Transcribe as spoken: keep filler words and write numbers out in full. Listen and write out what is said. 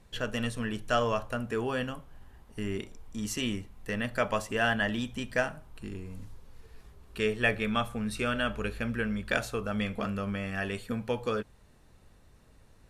ya tenés un listado bastante bueno. Eh, y sí, tenés capacidad analítica que, que es la que más funciona. Por ejemplo, en mi caso también, cuando me alejé un poco de